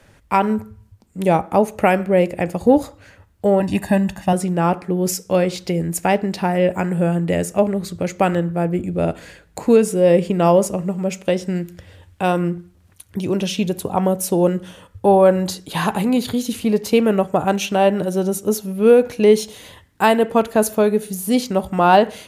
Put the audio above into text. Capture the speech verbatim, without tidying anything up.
an, ja, auf Prime Break einfach hoch und ihr könnt quasi nahtlos euch den zweiten Teil anhören. Der ist auch noch super spannend, weil wir über Kurse hinaus auch nochmal sprechen, ähm, die Unterschiede zu Amazon und ja, eigentlich richtig viele Themen nochmal anschneiden. Also das ist wirklich eine Podcast-Folge für sich nochmal.